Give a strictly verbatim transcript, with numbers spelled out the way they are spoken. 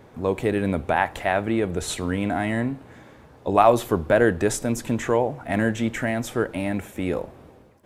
located in the back cavity of the Serene iron, allows for better distance control, energy transfer, and feel.